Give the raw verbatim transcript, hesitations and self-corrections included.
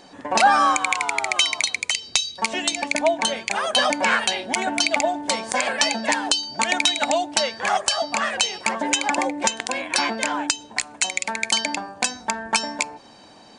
Oh! Sitting is whole cake. Oh, don't bother me. We'll bring the whole cake. Say it right now. We'll bring the whole cake. Oh, don't bother me. I got you the whole cake. Where did I do it?